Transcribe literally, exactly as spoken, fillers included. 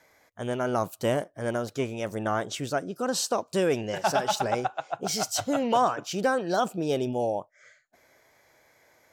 And then I loved it. And then I was gigging every night. And she was like, you've got to stop doing this, actually. This is too much. You don't love me anymore.